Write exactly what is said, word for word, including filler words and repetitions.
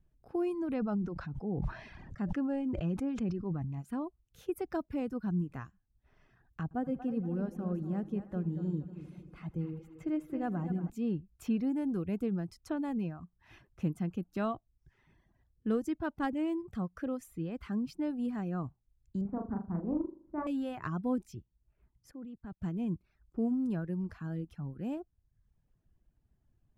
코인 노래방도 가고 가끔은 애들 데리고 만나서 키즈 카페에도 갑니다. 아빠들끼리 모여서 이야기했더니 다들 스트레스가 많은지 지르는 노래들만 추천하네요. 괜찮겠죠? 로지파파는 더크로스의 당신을 위하여, 이서파파는 싸이의 아버지, 소리파파는 봄, 여름, 가을, 겨울의